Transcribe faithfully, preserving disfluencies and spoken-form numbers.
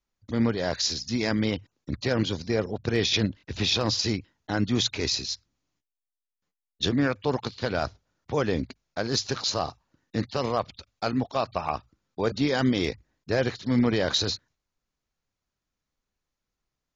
memory access, D M A, in terms of their operation efficiency and use cases. جميع الطرق الثلاث polling الاستقصاء interrupt المقاطعة و D M A direct memory access